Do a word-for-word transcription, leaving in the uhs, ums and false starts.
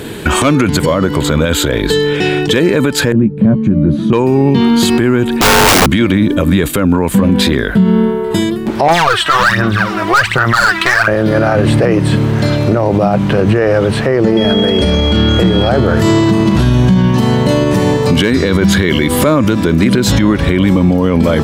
hundreds of articles and essays, J. Evetts Haley captured the soul, spirit, and beauty of the ephemeral frontier. All historians in Western America and the United States know about uh, J. Evetts Haley and the Haley Library. J. Evetts Haley founded the Nita Stewart Haley Memorial Library.